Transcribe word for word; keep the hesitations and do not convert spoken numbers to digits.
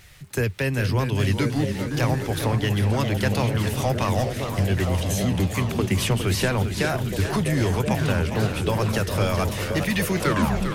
Peine à joindre les deux bouts. quarante pour cent gagnent moins de quatorze mille francs par an. Ils ne bénéficient d'aucune protection sociale en cas de coup dur. Reportage donc dans vingt-quatre heures. Et puis du foot.